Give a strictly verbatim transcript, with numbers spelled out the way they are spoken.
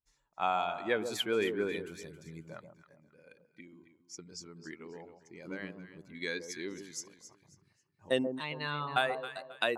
Uh, yeah, it was just really, really interesting to meet them and uh, do Submissive and Breedable together, and with you guys too. It was just like, and I know, I, I,